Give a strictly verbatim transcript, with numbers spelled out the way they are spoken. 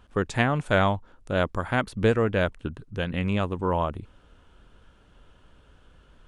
For a town fowl, they are perhaps better adapted than any other variety.